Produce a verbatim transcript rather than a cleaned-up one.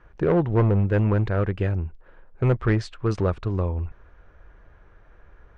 The old woman then went out again, and the priest was left alone.